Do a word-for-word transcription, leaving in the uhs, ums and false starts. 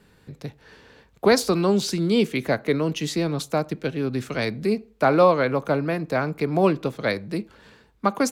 Questo non significa che non ci siano stati periodi freddi, talora e localmente anche molto freddi, ma questa